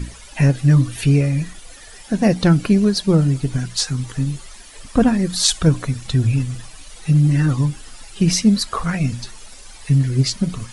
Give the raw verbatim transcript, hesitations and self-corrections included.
Have no fear. That donkey was worried about something, but I have spoken to him, and now he seems quiet and reasonable.